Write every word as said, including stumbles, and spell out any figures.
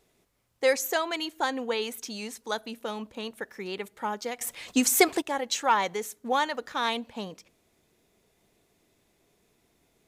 There are so many fun ways to use fluffy foam paint for creative projects. You've simply got to try this one-of-a-kind paint.